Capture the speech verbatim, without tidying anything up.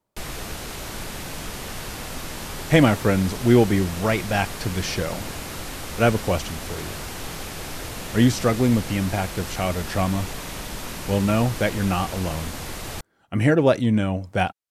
Hey, my friends, we will be right back to the show. But I have a question for you. Are you struggling with the impact of childhood trauma? Well, know that you're not alone. I'm here to let you know that